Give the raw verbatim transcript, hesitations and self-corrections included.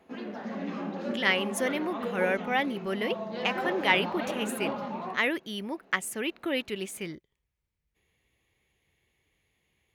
ক্লায়েণ্টজনে মোক ঘৰৰ পৰা নিবলৈ এখন গাড়ী পঠিয়াইছিল আৰু ই মোক আচৰিত কৰি তুলিছিল।